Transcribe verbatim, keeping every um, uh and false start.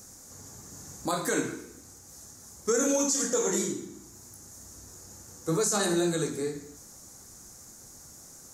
மக்கள் பெருமூச்சு விட்டபடி விவசாய நிலங்களுக்கு